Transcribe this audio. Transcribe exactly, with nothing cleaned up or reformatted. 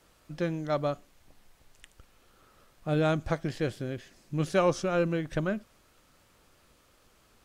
Ding, aber allein packe ich das nicht. Muss ja auch schon alle Medikamente.